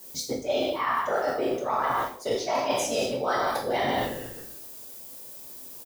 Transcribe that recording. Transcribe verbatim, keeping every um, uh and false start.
Just the day after a big drawing. So check and see if you want to win.